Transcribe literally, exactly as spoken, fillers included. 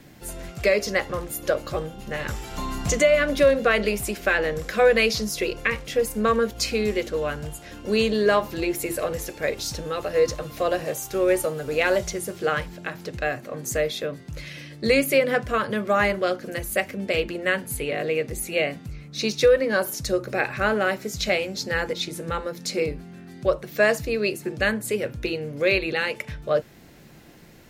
Go to net moms dot com now. Today I'm joined by Lucy Fallon, Coronation Street actress, mum of two little ones. We love Lucy's honest approach to motherhood and follow her stories on the realities of life after birth on social. Lucy and her partner Ryan welcomed their second baby, Nancy, earlier this year. She's joining us to talk about how life has changed now that she's a mum of two, what the first few weeks with Nancy have been really like, while